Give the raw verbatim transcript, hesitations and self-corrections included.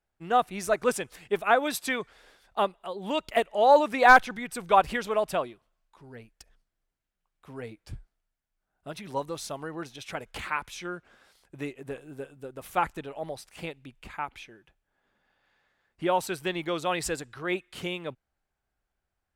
enough. He's like, listen, if I was to um, look at all of the attributes of God, here's what I'll tell you. Great. Great. Don't you love those summary words that just try to capture the, the, the, the, the fact that it almost can't be captured? He also, then he goes on, he says, a great king,